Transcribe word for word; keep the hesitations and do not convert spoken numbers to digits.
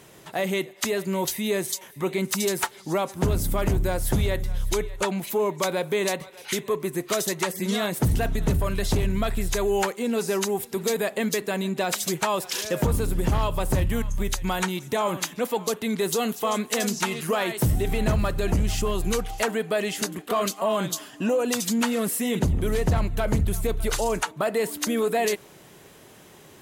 I had tears, no fears, broken tears. Rap lost value, that's weird. Wait home for but I bet that hip hop is the cause I just enhanced. Slap is the foundation, Mark is the wall, in was the roof. Together embed an industry house. The forces we have as I root with money down. No forgetting the zone farm emptied right. Living out my delusions, not everybody should count on. Lord leave me on scene, the rate I'm coming to step you on. But there's me without it.